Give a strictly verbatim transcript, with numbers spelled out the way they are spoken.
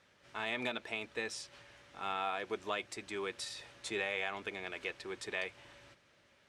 I am going to paint this. Uh, I would like to do it today. I don't think I'm going to get to it today.